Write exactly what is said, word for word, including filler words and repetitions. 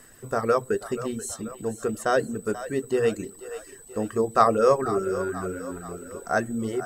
Le haut-parleur peut être réglé ici, donc comme ça, il ne peut plus être déréglé. Donc le haut-parleur, le, le, le, le allumé